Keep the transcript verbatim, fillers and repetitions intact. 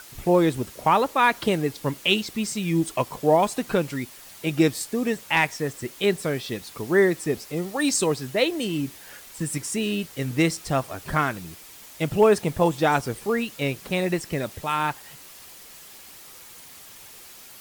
employers with qualified candidates from H B C Us across the country and give students access to internships, career tips, and resources they need to succeed in this tough economy. Employers can post jobs for free, and candidates can apply